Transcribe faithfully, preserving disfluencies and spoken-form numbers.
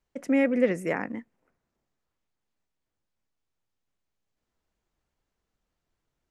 etmeyebiliriz yani.